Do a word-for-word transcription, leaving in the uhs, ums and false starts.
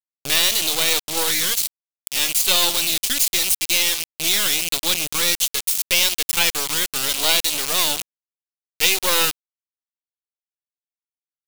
men in the way of warriors. And so when the Etruscans began nearing the wooden bridge that spanned the Tiber River and led into Rome, they were